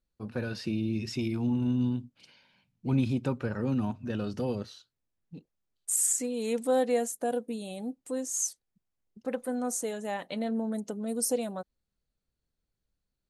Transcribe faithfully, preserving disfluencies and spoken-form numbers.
Pero sí, sí, un, un hijito perruno de los dos. Sí, podría estar bien, pues, pero pues no sé, o sea, en el momento me gustaría más.